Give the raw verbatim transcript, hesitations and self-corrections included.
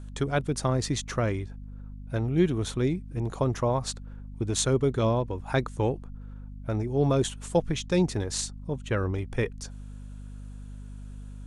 to advertise his trade, and ludicrously in contrast with the sober garb of Hagthorpe and the almost foppish daintiness of Jeremy Pitt.